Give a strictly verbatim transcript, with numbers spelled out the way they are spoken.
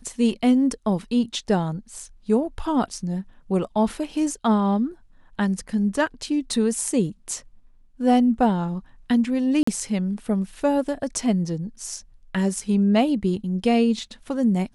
At the end of each dance, your partner will offer his arm and conduct you to a seat, then bow and release him from further attendance, as he may be engaged for the next